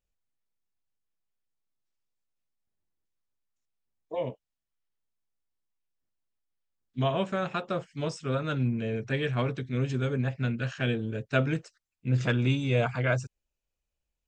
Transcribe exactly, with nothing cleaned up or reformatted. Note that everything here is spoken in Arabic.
اه، ما هو فعلا حتى في مصر بدأنا نتجه لحوار التكنولوجيا ده، بإن إحنا ندخل التابلت نخليه حاجة أساسية